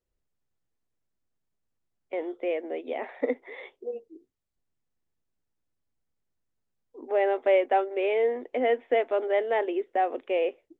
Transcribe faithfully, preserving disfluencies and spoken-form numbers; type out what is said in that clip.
Entiendo ya. Y, bueno, pues también es se pondré en la lista porque